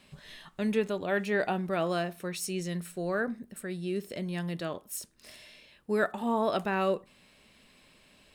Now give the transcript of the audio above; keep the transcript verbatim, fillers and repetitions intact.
under the larger umbrella for season four for youth and young adults. We're all about